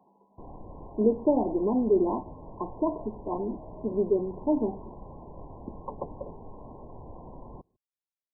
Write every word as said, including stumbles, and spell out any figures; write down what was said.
Le père de Mandela a quatre femmes qui lui donnent treize enfants.